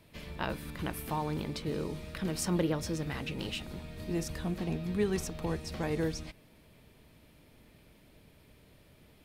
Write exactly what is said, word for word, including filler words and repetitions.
of kind of falling into kind of somebody else's imagination. This company really supports writers.